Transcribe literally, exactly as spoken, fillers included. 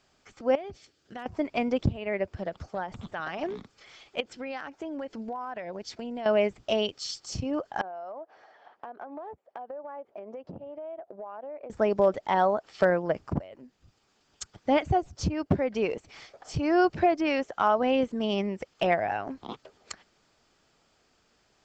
with, that's an indicator to put a plus sign. It's reacting with water, which we know is H two O. Um, unless otherwise indicated, water is labeled L for liquid. Then it says to produce. To produce always means arrow.